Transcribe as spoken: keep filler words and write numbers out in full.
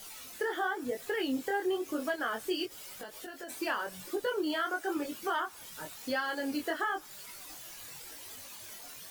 यत्र इंटर्निंग कुर्वन् आसीत् तत्र तस्य अद्भुतं नियामकं मिलित्वा अत्यानन्दितः।